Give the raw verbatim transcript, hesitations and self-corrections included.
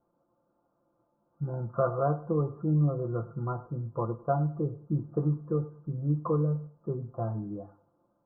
Monferrato es uno de los más importantes distritos vinícolas de Italia.